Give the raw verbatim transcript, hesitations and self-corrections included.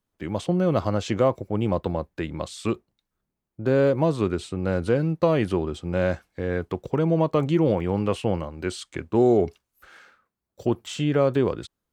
っていう、まあ、そんなような話がここにまとまっています。で、まずですね、全体像ですね。えっと、これもまた議論を呼んだそうなんですけど、こちらではです